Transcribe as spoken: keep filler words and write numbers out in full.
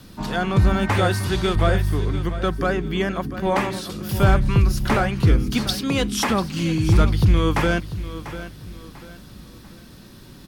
Er nur seine geistige Reife und wirkt dabei wie ein auf Pornos färbendes Kleinkind. Gib's mir jetzt, Stoggi, sag ich nur wenn.